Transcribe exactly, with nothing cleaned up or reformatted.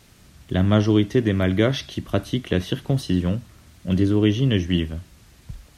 La majorité des Malgaches qui pratiquent la circoncision ont des origines juives.